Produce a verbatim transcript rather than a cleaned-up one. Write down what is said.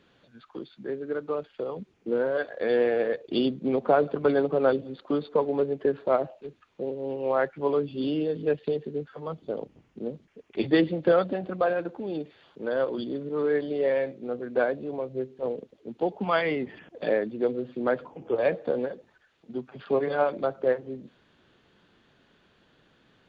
discurso desde a graduação, né? É, e, no caso, trabalhando com análise de discurso com algumas interfaces com a arquivologia e a ciência da informação, né? E desde então eu tenho trabalhado com isso, né? O livro, ele é, na verdade, uma versão um pouco mais, é, digamos assim, mais completa, né? Do que foi a, a tese